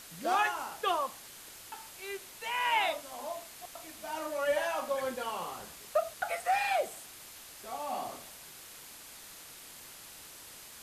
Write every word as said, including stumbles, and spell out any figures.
What God. the f is that? Oh, the whole fucking battle royale going on. What the fuck is this? Dog.